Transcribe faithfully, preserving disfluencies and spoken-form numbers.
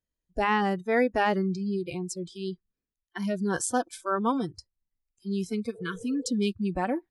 Bad, very bad indeed, answered he. I have not slept for a moment. Can you think of nothing to make me better?